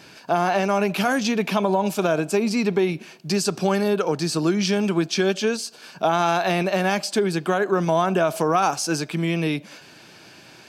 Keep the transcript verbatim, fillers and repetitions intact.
Uh, and I'd encourage you to come along for that. It's easy to be disappointed or disillusioned with churches. Uh, and, and Acts two is a great reminder for us as a community